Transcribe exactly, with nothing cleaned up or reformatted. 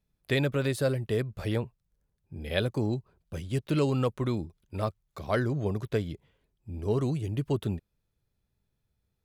ఎత్తైన ప్రదేశాలంటే భయం. నేలకు పై ఎత్తులో ఉన్నప్పుడు నా కాళ్ళు వణుకుతాయి, నోరు ఎండిపోతుంది.